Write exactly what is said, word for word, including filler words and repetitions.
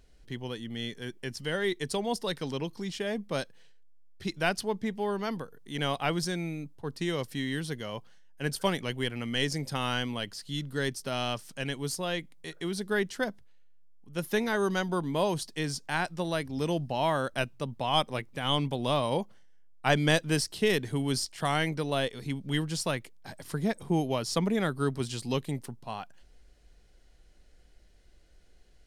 people that you meet. It, it's very, it's almost like a little cliche, but pe- that's what people remember. You know, I was in Portillo a few years ago, and it's funny, like we had an amazing time, like skied great stuff, and it was like, it, it was a great trip. The thing I remember most is at the like little bar at the bot, like down below, I met this kid who was trying to like, he, we were just like, I forget who it was. Somebody in our group was just looking for pot.